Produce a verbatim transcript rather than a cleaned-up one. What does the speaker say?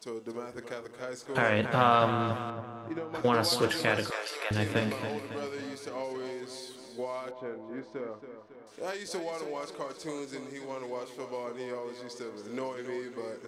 So DeMatha Catholic High School. All right. Um, you know, I want to switch categories again. I think. My older brother used to always watch and used to. I used to want to watch cartoons and he wanted to watch football and he always used to annoy me, but